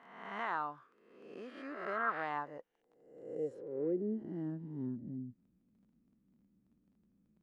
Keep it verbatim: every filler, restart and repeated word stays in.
Now, if you'd been a rabbit, this wouldn't have happened.